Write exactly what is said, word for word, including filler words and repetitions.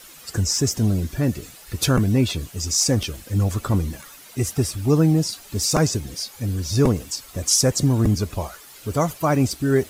is consistently impending, determination is essential in overcoming them. It's this willingness, decisiveness, and resilience that sets Marines apart. With our fighting spirit,